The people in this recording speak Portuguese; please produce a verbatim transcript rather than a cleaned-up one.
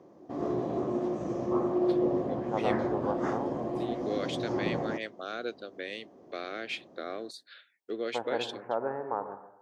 Sim, gosto também. Uma remada também, baixa e tal. Eu gosto Prefere bastante. puxada ou remada?